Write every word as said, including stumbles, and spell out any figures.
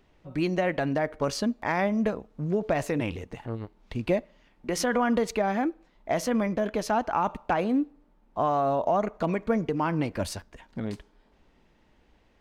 Been that done that person, and वो पैसे नहीं लेते, ठीक है। डिसएडवांटेज क्या है, ऐसे मेंटर के साथ आप टाइम और कमिटमेंट डिमांड नहीं कर सकते, राइट।